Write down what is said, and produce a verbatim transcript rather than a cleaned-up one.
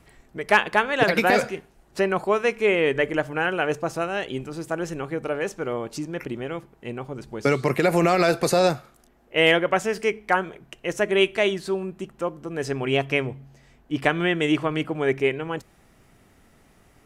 Kame la verdad es que se enojó de que, de que la funaron la vez pasada y entonces tal vez se enoje otra vez, pero chisme primero, enojo después. ¿Pero por qué la funaron la vez pasada? Eh, lo que pasa es que Cam, esta Greca hizo un TikTok donde se moría Kemo. Y Kame me dijo a mí como de que no manches.